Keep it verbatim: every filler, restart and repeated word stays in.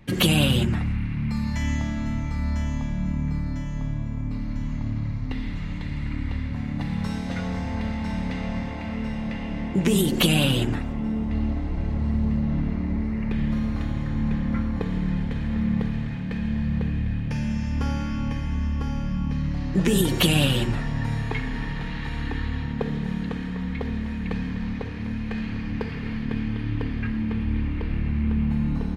Game. The game. The game.